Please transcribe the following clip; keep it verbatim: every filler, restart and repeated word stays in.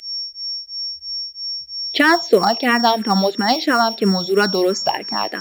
چند سوال کردم تا مطمئن شوم که موضوع را درست درک کردم.